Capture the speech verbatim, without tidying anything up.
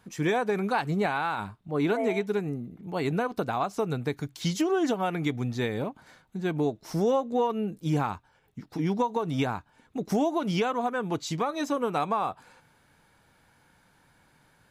줄여야 되는 거 아니냐. 뭐 이런 네. 얘기들은 뭐 옛날부터 나왔었는데 그 기준을 정하는 게 문제예요. 이제 뭐 구억 원 이하, 육억 원 이하. 뭐 구억 원 이하로 하면 뭐 지방에서는 아마